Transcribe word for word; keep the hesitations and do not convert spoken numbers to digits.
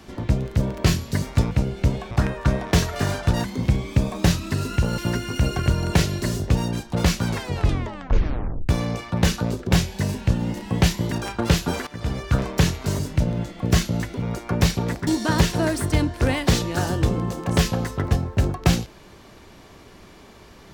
First impressions.